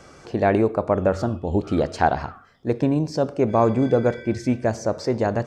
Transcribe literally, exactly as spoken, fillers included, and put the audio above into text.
खिलाड़ियों का प्रदर्शन बहुत ही अच्छा रहा, लेकिन इन सब के बावजूद अगर कृषि का सबसे ज़्यादा